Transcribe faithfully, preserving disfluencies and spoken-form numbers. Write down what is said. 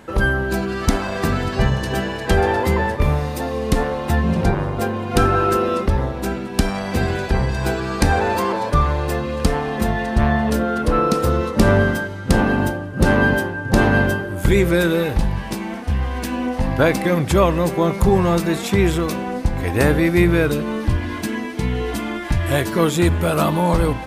Vivere perché un giorno qualcuno ha deciso che devi vivere, è così per amore o